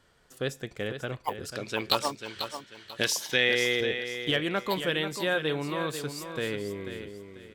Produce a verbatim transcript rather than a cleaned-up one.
Fest en Querétaro. Descanse en paz. Este, y había una conferencia de unos este